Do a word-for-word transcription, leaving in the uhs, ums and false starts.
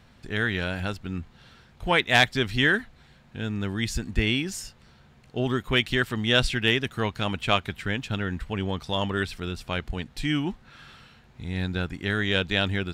area has been quite active here in the recent days. Older quake here from yesterday, the Kuril-Kamchatka Trench, one hundred twenty-one kilometers for this five point two. And uh, the area down here, the